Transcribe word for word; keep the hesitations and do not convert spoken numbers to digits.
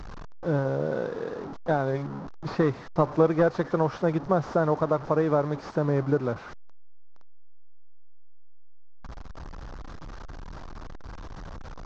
Ee, yani şey tatları gerçekten hoşuna gitmezse hani o kadar parayı vermek istemeyebilirler.